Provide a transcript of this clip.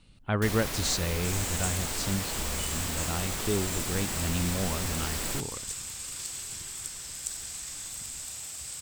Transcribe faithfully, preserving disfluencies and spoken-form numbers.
I regret to say that I have since learned that I killed a great many more than I cured.